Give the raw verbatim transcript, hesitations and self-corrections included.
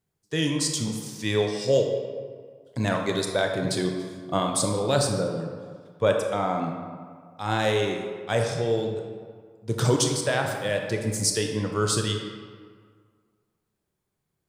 things to feel whole. And that'll get us back into um, some of the lessons I learned. But um, I, I hold the coaching staff at Dickinson State University